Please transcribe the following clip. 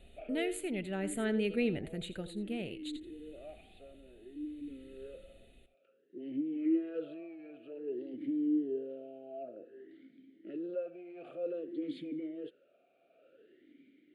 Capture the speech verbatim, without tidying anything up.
No sooner did I sign the agreement than she got engaged.